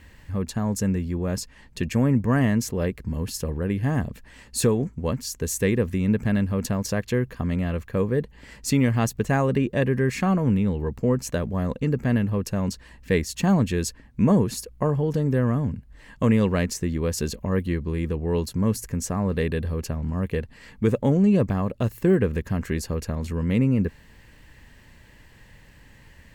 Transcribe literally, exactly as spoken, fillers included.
hotels in the U S to join brands like most already have. So what's the state of the independent hotel sector coming out of COVID? Senior hospitality editor Sean O'Neill reports that while independent hotels face challenges, most are holding their own. O'Neill writes the U S is arguably the world's most consolidated hotel market, with only about a third of the country's hotels remaining independent.